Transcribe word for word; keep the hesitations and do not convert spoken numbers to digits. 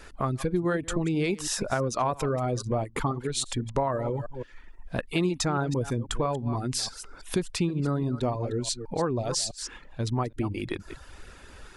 On February twenty-eighth, I was authorized by Congress to borrow, at any time within twelve months, fifteen million dollars or less, as might be needed.